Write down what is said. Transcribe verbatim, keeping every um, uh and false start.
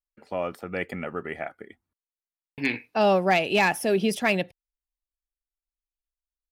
Claude so they can never be happy. Mm-hmm. Oh, right. Yeah. So he's trying to